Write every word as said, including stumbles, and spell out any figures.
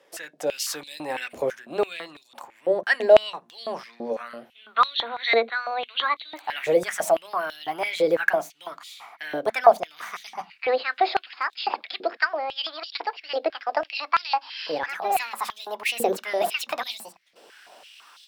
Cette semaine et à l'approche de Noël, nous retrouvons Anne-Laure. Bonjour. Bonjour Jonathan et bonjour à tous. Alors je voulais dire, ça sent bon euh, la neige et les vacances. Bon, euh, pas tellement finalement. Oui, c'est un peu chaud pour ça. Et pourtant, il euh, y a des virus partout parce que vous allez peut-être entendre que je parle. Euh, et alors, un peu, ça, ça change de nez bouché, c'est un petit peu, c'est un petit peu dommage aussi.